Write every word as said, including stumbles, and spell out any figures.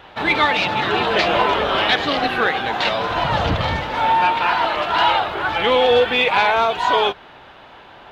Free Guardian here. Absolutely free. You'll be absolutely